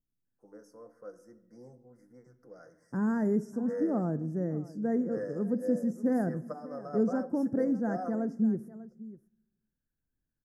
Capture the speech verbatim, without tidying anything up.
começam a fazer bingos virtuais. Ah, esses são os é, piores, é. Isso daí, é, eu, eu vou te ser é, sincero, lá, eu já comprei já aquelas rifas.